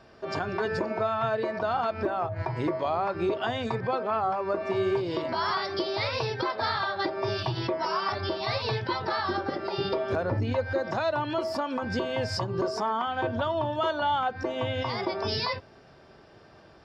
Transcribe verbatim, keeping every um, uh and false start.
झंग झुंगारींदा पिया ही बागी ऐं बगावती बागी ऐं बगावती बागी ऐं बगावती धरती के धर्म समझी सिंध साण लऊं वलाती।